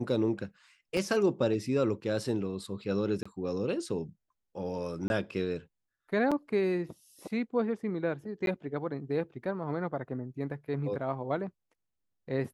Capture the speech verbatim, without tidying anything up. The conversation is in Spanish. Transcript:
Nunca, nunca. ¿Es algo parecido a lo que hacen los ojeadores de jugadores o, o nada que ver? Creo que sí puede ser similar, sí, te voy a explicar, por, en- te voy a explicar más o menos para que me entiendas qué es mi O- trabajo, ¿vale?